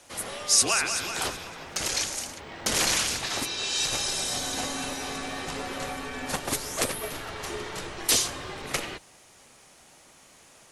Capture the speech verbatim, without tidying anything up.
Slap.